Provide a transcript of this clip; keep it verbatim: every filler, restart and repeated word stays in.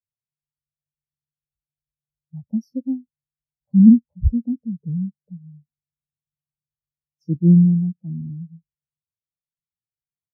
私がこの言葉と出会ったのは、自分の中にある